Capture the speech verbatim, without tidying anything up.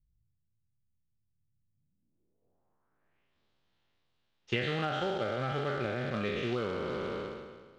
Tiene una sopa, una sopa que le hacen con leche y huevo.